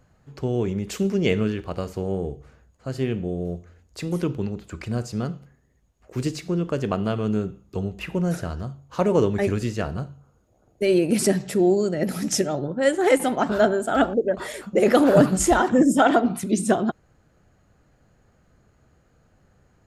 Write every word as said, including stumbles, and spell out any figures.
더 이미 충분히 에너지를 받아서 사실 뭐 친구들 보는 것도 좋긴 하지만 굳이 친구들까지 만나면은 너무 피곤하지 않아? 하루가 너무 아니, 길어지지 않아? 내 얘기잖아. 좋은 에너지라고. 회사에서 만나는 사람들은 내가 원치 않은 사람들이잖아.